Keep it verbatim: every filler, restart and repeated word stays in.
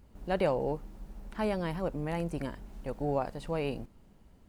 แล้วเดี๋ยวถ้ายังไงถ้าเกิดมันไม่ได้จริงๆอ่ะเดี๋ยวกูอ่ะจะช่วยเอง